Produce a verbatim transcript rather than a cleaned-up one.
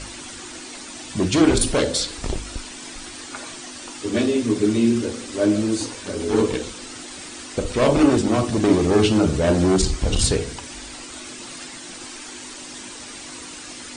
With due respect to many who believe that values are eroded, the problem is not with the erosion of values per se.